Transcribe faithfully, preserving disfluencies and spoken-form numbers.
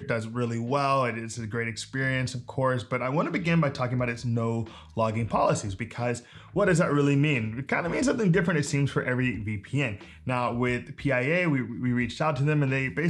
It does really well. It is a great experience, of course, but I want to begin by talking about its no logging policies, because what does that really mean? It kind of means something different, it seems, for every V P N. Now with P I A, we, we reached out to them and they basically